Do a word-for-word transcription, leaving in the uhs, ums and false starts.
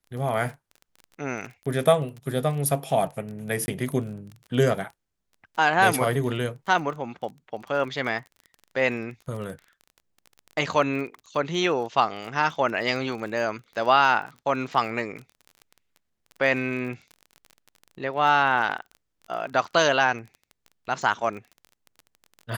นึกภาพออกไหมอืมคุณจะต้องคุณจะต้องซัพพอร์ตมันในสิ่งที่คุณเลือกอะอ่าถ้าในช้อยที่คุณเลือกถ้าสมมติผมผมผมเพิ่มใช่ไหมเป็นเพิ่มเลยไอคนคนที่อยู่ฝั่งห้าคนอะยังอยู่เหมือนเดิม แต่ว่าคนฝั่งหนึ่งเป็น เรียกว่าเอ่อด็อกเตอร์ล้านรักษาคน นะ